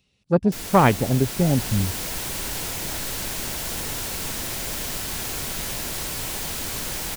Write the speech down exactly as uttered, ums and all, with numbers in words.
Let us try to understand him.